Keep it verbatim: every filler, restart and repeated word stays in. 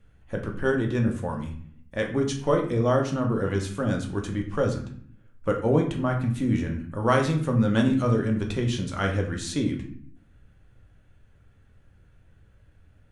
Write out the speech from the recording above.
had prepared a dinner for me, at which quite a large number of his friends were to be present, but owing to my confusion arising from the many other invitations I had received,